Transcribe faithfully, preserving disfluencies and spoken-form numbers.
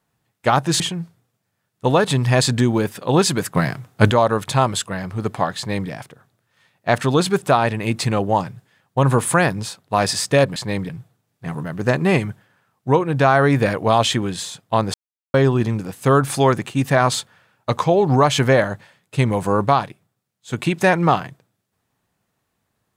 Got this? The legend has to do with Elizabeth Graham, a daughter of Thomas Graham, who the park's named after. After Elizabeth died in eighteen oh one, one of her friends, Liza Stedman, named in, now remember that name, wrote in a diary that while she was on the stairway leading to the third floor of the Keith house, a cold rush of air came over her body. So keep that in mind.